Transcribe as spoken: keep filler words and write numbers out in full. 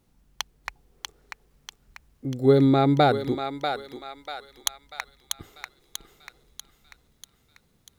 Guemam batu